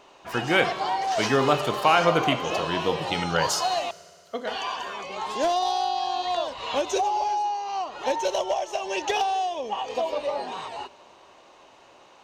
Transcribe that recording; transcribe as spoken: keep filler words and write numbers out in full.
for good, but you're left with five other people to rebuild the human race. Okay. Yo! Into the war! Into the war zone we go!